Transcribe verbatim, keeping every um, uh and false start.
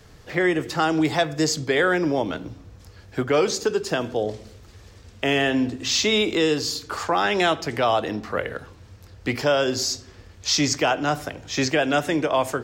period of time, we have this barren woman who goes to the temple, and she is crying out to God in prayer because she's got nothing. She's got nothing to offer